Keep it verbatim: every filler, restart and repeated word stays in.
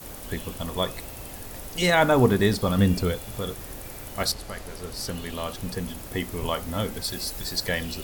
People are kind of like, yeah, I know what it is, but I'm into it. But I suspect there's a similarly large contingent of people who are like, no, this is this is games that